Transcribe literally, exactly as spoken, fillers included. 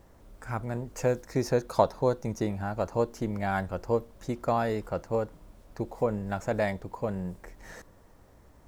ครับงั้นเชิญคือเชิญขอโทษจริงๆฮะขอโทษทีมงานขอโทษพี่ก้อยขอโทษทุกคนนักแสดงทุกคน